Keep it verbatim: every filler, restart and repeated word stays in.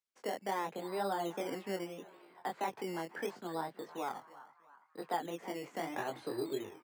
step back and realize that it was really affecting my personal life as well. If that makes any sense. Absolutely.